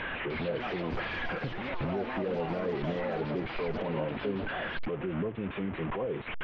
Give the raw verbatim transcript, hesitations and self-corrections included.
with Netflix just the other night, and they had a big show going on too. But this booking team can play.